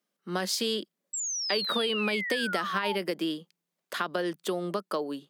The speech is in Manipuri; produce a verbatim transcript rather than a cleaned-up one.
ꯃꯁꯤ ꯑꯩꯈꯣꯏ ꯃꯩꯇꯩꯗ ꯍꯥꯏꯔꯒꯗꯤ ꯊꯥꯕꯜ ꯆꯣꯡꯕ ꯀꯧꯏ꯫